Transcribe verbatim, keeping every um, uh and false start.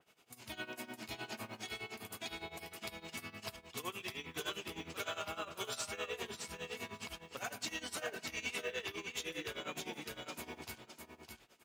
Tô ligando pra você, pra dizer que eu te amo.